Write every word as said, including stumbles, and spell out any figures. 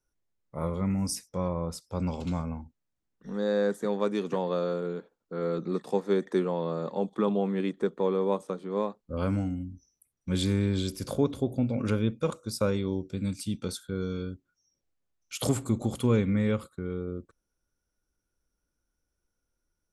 Ah, vraiment, c'est pas, c'est pas normal, hein. Mais c'est, on va dire, genre, euh, euh, le trophée était genre euh, amplement mérité par le Barça, tu vois. Vraiment. Mais j'ai- j'étais trop, trop content. J'avais peur que ça aille au penalty parce que je trouve que Courtois est meilleur que,